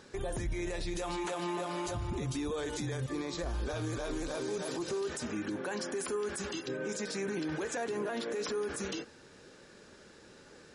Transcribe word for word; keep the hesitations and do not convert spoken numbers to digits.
Kasi kija shida mjam mjam mjam. Baby boy tida finisha. Love it love it love it. Butoti bidu kanchite soti. Ichi chiri mbweta denganchite shoti.